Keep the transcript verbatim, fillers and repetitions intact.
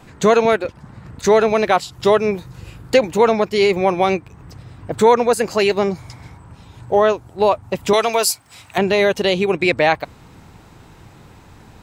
Jordan would, Jordan wouldn't have got, Jordan, Jordan would have even won one, if Jordan was in Cleveland, or look, if Jordan was in there today, he wouldn't be a backup.